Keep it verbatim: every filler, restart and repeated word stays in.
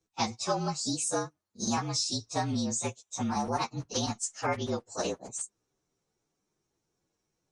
Add Tomohisa Yamashita music to my Latin dance cardio playlist.